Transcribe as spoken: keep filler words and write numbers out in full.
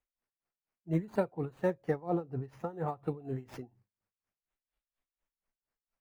Nivîsa ku li ser kevalan dibistanê hatibû nivîsîn